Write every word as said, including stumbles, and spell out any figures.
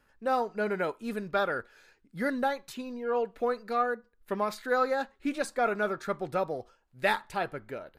No, no, no, no. Even better. Your nineteen-year-old point guard from Australia, he just got another triple-double. That type of good.